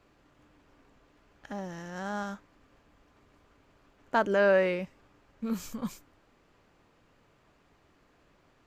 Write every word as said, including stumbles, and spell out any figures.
อ่าตัดเลย